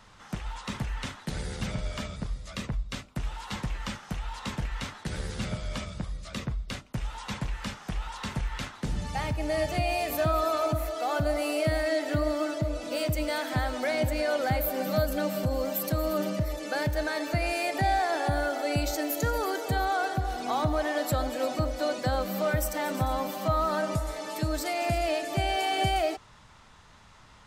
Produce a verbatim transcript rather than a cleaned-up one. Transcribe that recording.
Back in the days of colonial rule, getting a ham radio license was no fool's tool. But a man with the visions too tall, Amara Chandragupta, the first ham of all.